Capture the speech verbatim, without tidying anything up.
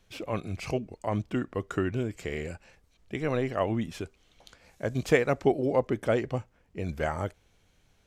ånden tro omdøber kønnede kager. Det kan man ikke afvise. Attentater på ord og begreber, en værre